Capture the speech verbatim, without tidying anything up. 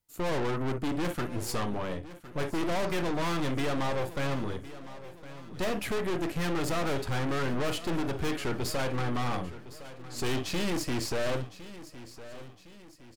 forward would be different in some way, like we'd all get along and be a model family. Dad triggered the camera's auto timer and rushed into the picture beside my mom. "Say cheese," he said.